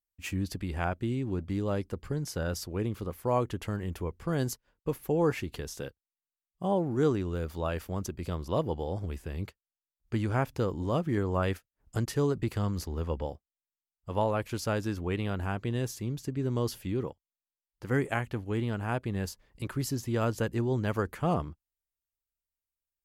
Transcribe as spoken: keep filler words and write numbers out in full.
Choose to be happy would be like the princess waiting for the frog to turn into a prince before she kissed it. I'll really live life once it becomes lovable, we think. But you have to love your life until it becomes livable. Of all exercises, waiting on happiness seems to be the most futile. The very act of waiting on happiness increases the odds that it will never come.